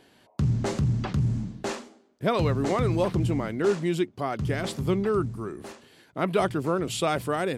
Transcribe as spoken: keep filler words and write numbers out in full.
Hello, everyone, and welcome to my nerd music podcast, The Nerd Groove. I'm Doctor Vern of Sci Friday,